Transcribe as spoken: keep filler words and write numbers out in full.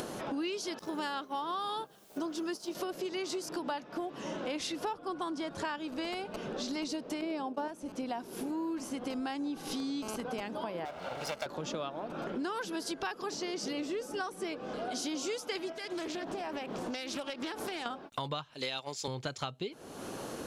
Oui, j'ai trouvé un rang, donc je me suis faufilée jusqu'au balcon et je suis fort contente d'y être arrivée. Je l'ai jeté en bas, c'était la foule, c'était magnifique, c'était incroyable. Vous êtes accrochée au hareng ? Non, je me suis pas accrochée, je l'ai juste lancé. J'ai juste évité de me jeter avec, mais je l'aurais bien fait. Hein. En bas, les harengs sont attrapés.